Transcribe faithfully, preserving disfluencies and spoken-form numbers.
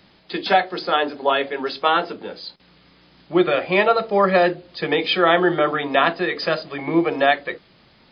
to check for signs of life and responsiveness. With a hand on the forehead to make sure I'm remembering not to excessively move a neck that